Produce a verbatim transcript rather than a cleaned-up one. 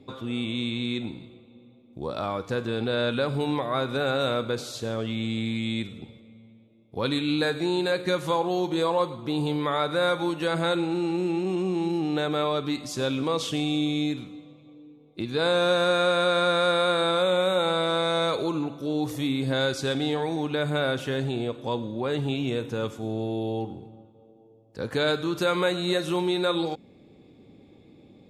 طين وأعتدنا لهم عذاب السعير وللذين كفروا بربهم عذاب جهنم وبئس المصير إذا ألقوا فيها سمعوا لها شهيقا وهي تفور تكاد تميز من الغيظ